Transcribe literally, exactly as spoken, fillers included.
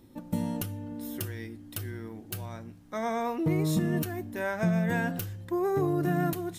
three two one 哦，你是对的人，不得不